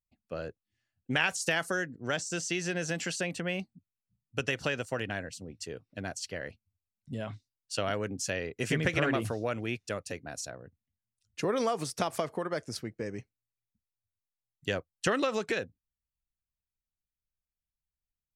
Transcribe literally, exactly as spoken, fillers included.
But Matt Stafford rest this season is interesting to me, but they play the 49ers in week two, and that's scary. Yeah. So I wouldn't say, if Give you're picking Purdy. him up for one week, don't take Matt Stafford. Jordan Love was top five quarterback this week, baby. Yep. Jordan Love looked good.